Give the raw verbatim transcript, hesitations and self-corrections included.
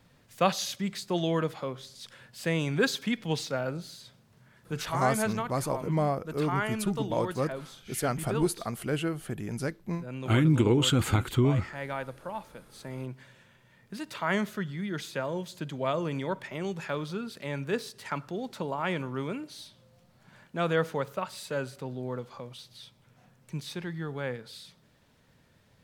Thus speaks the Lord of hosts, saying, this people says, the time has not was auch immer irgendwie zugebaut wird, ist ja ein Verlust an Fläche für die Insekten. Ein großer Faktor. Is it time for you yourselves to dwell in your paneled houses, and this temple to lie in ruins? Now therefore, thus says the Lord of hosts, consider your ways.